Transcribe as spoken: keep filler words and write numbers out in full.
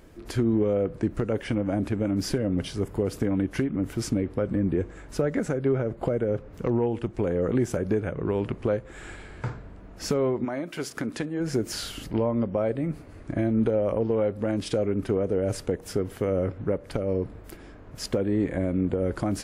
to uh, the production of antivenom serum, which is, of course, the only treatment for snakebite in India. So I guess I do have quite a, a role to play, or at least I did have a role to play. So my interest continues. It's long abiding. And uh, although I've branched out into other aspects of uh, reptile study and uh, conservation,